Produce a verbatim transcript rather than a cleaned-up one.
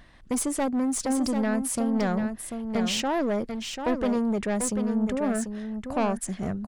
Missus Edmonstone did not say no, and Charlotte, opening the dressing room door, called to him.